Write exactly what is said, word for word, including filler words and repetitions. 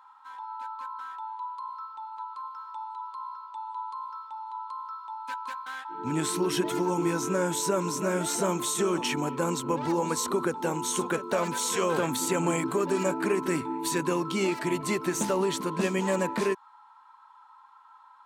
Мне слушать влом, я знаю сам, знаю сам все. Чемодан с баблом, и сколько там, сука, там все. Там все мои годы накрыты, все долги и кредиты, столы, что для меня накрыты.